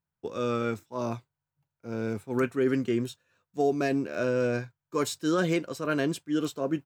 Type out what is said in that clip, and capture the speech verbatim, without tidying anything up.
øh, fra, øh, fra Red Raven Games, hvor man øh, går et sted hen, og så er der en anden spiller, der står op i et